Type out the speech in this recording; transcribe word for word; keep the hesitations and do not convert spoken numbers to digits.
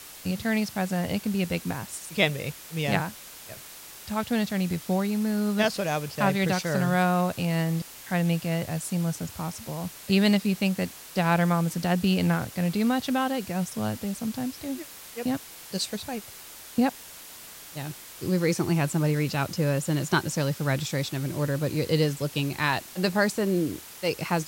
The attorney's present. It can be a big mess. It can be. Yeah. Yeah. Yep. Talk to an attorney before you move. That's what I would say. Have your ducks sure. in a row and try to make it as seamless as possible. Even if you think that dad or mom is a deadbeat and not going to do much about it, guess what? They sometimes do. Yep. Yep. Just for spite. Yep. Yeah. We recently had somebody reach out to us, and it's not necessarily for registration of an order, but it is looking at the person that has